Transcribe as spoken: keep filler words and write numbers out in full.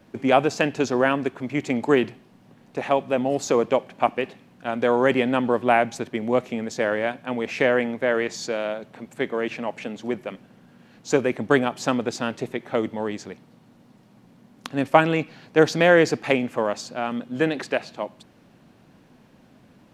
with the other centers around the computing grid to help them also adopt Puppet. Um, there are already a number of labs that have been working in this area, and we're sharing various uh, configuration options with them so they can bring up some of the scientific code more easily. And then finally, there are some areas of pain for us. Um, Linux desktops.